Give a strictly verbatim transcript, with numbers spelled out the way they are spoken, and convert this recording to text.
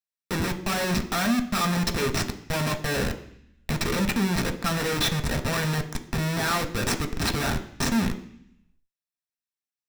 It requires uncommented form of whole, and to introduce accommodations and ornaments analogous with this rough scene.